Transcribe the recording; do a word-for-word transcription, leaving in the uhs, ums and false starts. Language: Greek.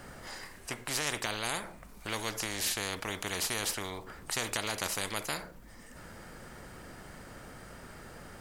την ξέρει καλά, λόγω της προϋπηρεσίας του, ξέρει καλά τα θέματα.